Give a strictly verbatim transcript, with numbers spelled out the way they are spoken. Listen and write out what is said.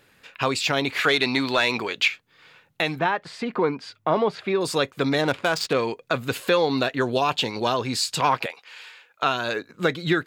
how he's trying to create a new language. And that sequence almost feels like the manifesto of the film that you're watching while he's talking. Uh, like you're